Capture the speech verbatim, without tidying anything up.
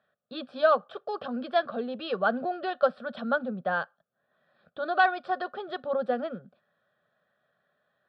이 지역 축구 경기장 건립이 완공될 것으로 전망됩니다. 도노반 리차드 퀸즈 보로장은